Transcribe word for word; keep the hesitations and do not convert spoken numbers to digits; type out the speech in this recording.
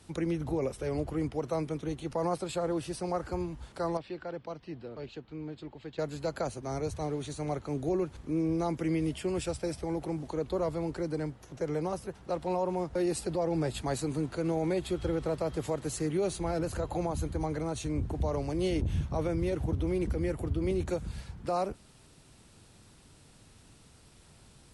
Am primit gol, asta e un lucru important pentru echipa noastră și am reușit să marcăm cam la fiecare partidă, except în meciul cu F C Argeș de acasă, dar în rest am reușit să marcăm goluri, n-am primit niciunul și asta este un lucru îmbucurător, avem încredere în puterile noastre, dar până la urmă este doar un meci, mai sunt încă nouă meciuri, trebuie tratate foarte serios, mai ales că acum suntem angrenați și în Cupa României, avem miercuri, duminică, miercuri, duminică, dar